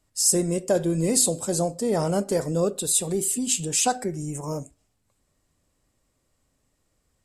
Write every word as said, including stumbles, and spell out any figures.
Ces métadonnées sont présentées à un internaute sur les fiches de chaque livre.